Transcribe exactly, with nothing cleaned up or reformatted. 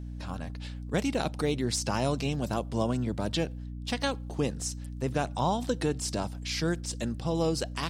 Ready to upgrade your style game without blowing your budget? Check out Quince. They've got all the good stuff, shirts and polos,